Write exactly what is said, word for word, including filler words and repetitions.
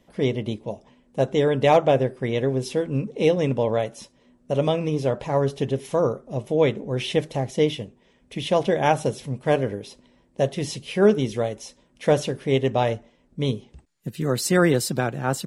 created equal, that they are endowed by their Creator with certain alienable rights, that among these are powers to defer, avoid, or shift taxation, to shelter assets from creditors, that to secure these rights, trusts are created by me. If you are serious about asset